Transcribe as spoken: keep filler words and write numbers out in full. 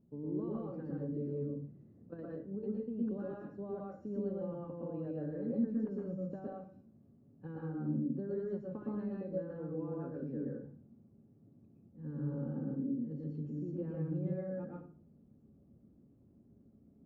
a long time to do. But with the glass block sealing off all the other entrances and stuff, um, there is a finite amount of water here. Um, as you can see down here, up